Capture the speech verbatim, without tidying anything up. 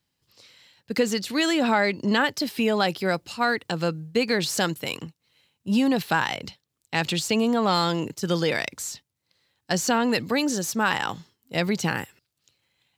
Because it's really hard not to feel like you're a part of a bigger something, unified, after singing along to the lyrics. A song that brings a smile every time.